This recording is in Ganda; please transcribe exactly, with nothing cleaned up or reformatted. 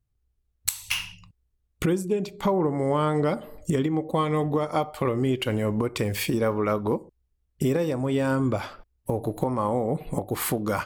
President Paulo Muwanga yali mukwano gwa Apollo Milton Obote Nfiirabulago era yamuyamba okukomawo okufuga.